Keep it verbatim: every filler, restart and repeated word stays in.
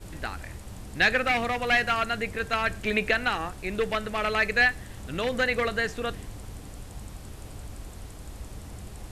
ಇದ್ದಾರೆ. ನಗರದ ಹೊರವಲಯದ ಅನಧಿಕೃತ ಕ್ಲಿನಿಕ್ ಅನ್ನ ಇಂದು ಬಂದ್ ಮಾಡಲಾಗಿದೆ. ನೋಂದಣಿಗೊಳ್ಳದೆ ಸುರತ್